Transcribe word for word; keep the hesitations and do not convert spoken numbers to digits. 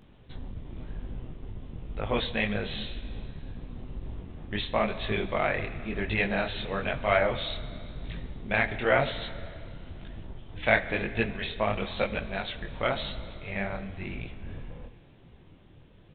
The host name is responded to by either D N S or NetBIOS. M A C address, the fact that it didn't respond to a subnet mask request, and the